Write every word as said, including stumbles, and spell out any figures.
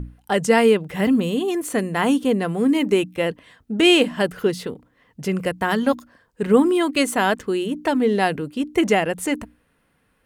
अजायब घर में इन सन्नाई के नमूने देखकर बेहद खुश हूँ जिनका ताल्लुक रोमियों के साथ हुई तमिलनाडु की तिजारत से था।